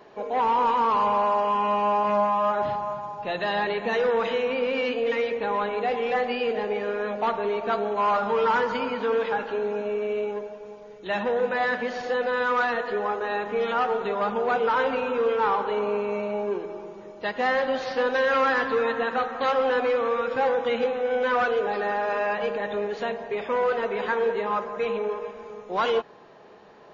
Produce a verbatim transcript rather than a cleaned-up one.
قاف كذلك يوحي إليك وإلى الذين من قبلك الله العزيز الحكيم له ما في السماوات وما في الأرض وهو العلي العظيم تكاد السماوات يتفطرن من فوقهن والملائكة يسبحون بحمد ربهم